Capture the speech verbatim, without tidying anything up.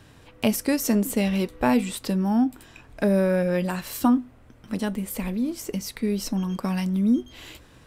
Est-ce que ce ne serait pas justement euh, la fin, on va dire, des services? Est-ce qu'ils sont là encore la nuit?